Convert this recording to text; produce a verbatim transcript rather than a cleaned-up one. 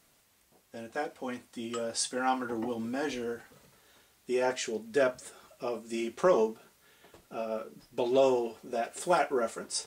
And at that point, the uh, spherometer will measure the actual depth of the probe uh, below that flat reference.